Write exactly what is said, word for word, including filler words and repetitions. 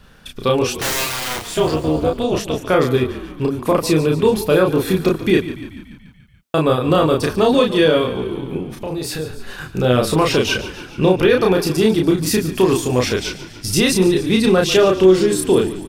Потому что все уже было готово, что в каждый многоквартирный дом стоял бы фильтр Петри. Нано, нанотехнология вполне да, сумасшедшая. Но при этом эти деньги были действительно тоже сумасшедшие. Здесь мы видим начало той же истории.